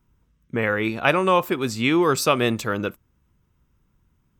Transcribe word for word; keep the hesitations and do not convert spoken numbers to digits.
Mary, I don't know if it was you or some intern that